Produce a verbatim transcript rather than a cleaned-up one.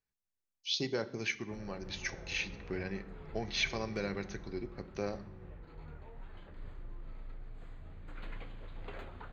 Şey bir arkadaş grubum vardı. Biz çok kişiydik böyle hani on kişi falan beraber takılıyorduk. Hatta